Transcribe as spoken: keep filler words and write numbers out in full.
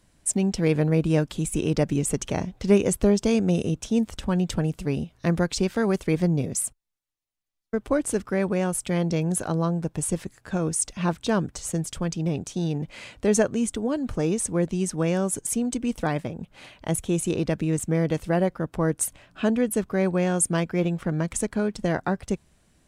Listening to Raven Radio, K C A W Sitka. Today is Thursday, May eighteenth, twenty twenty-three. I'm Brooke Schaefer with Raven News. Reports of gray whale strandings along the Pacific coast have jumped since twenty nineteen. There's at least one place where these whales seem to be thriving. As K C A W's Meredith Reddick reports, hundreds of gray whales migrating from Mexico to their Arctic